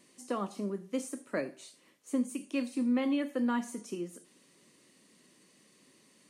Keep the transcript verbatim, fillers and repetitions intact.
starting with this approach, since it gives you many of the niceties